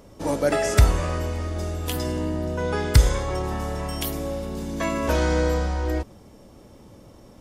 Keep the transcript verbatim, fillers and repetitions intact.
Wabariki sana.